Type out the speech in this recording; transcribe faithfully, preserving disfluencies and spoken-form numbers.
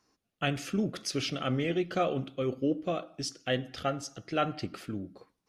Ein Flug zwischen Amerika und Europa ist ein Transatlantikflug.